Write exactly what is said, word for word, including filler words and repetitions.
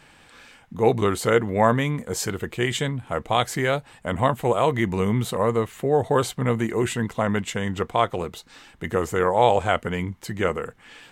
Gobler said warming, acidification, hypoxia, and harmful algae blooms are the four horsemen of the ocean climate change apocalypse because they are all happening together.